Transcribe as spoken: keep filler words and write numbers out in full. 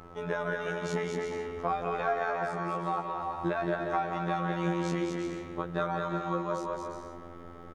من دمنه شيء قالوا لا يا رسول الله لا يبقى من دمنه شيء والدرن والوسوس